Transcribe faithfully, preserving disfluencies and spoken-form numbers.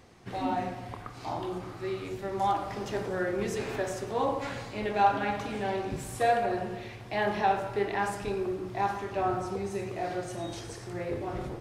by um, the Vermont Contemporary Music Festival in about nineteen ninety-seven, and have been asking After Dawn's music ever since. It's great, wonderful